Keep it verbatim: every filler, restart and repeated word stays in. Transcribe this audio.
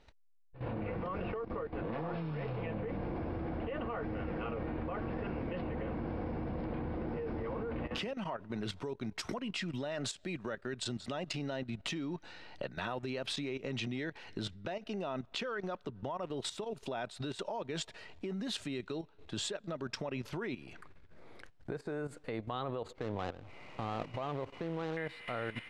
On the short course, racing entry. Ken Hartman out of Clarkston, Michigan is the owner. Ken Hartman has broken twenty-two land speed records since nineteen ninety-two, and now the F C A engineer is banking on tearing up the Bonneville Salt Flats this August in this vehicle to set number twenty-three. This is a Bonneville Streamliner. Uh, Bonneville Streamliners are